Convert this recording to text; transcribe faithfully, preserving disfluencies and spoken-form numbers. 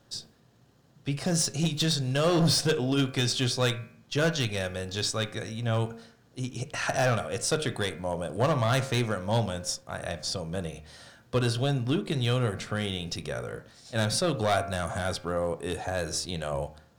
because he just knows that Luke is just like judging him and just like, you know, he, I don't know. It's such a great moment. One of my favorite moments, I have so many, but is when Luke and Yoda are training together. And I'm so glad now Hasbro it has, you know,